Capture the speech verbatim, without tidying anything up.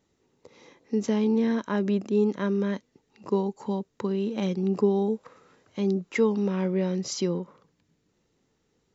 Zainal Abidin Ahmad Goh Koh Pui and Goh and Jo Marion Seow